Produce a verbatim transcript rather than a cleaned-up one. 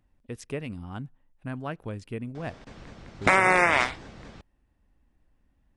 It's getting on, and I'm likewise getting wet.